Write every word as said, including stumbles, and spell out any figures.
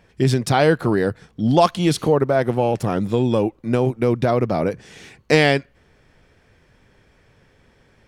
his entire career. Luckiest quarterback of all time. The LOAT, no, no doubt about it. And